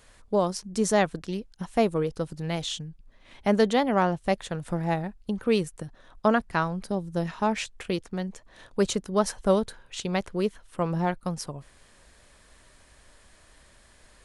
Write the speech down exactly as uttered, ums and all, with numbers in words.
was deservedly a favorite of the nation, and the general affection for her increased on account of the harsh treatment which it was thought she met with from her consort.